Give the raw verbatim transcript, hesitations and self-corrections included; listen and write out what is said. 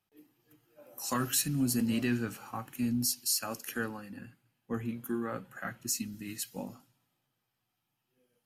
Clarkson was a native of Hopkins, South Carolina, where he grew up practicing baseball.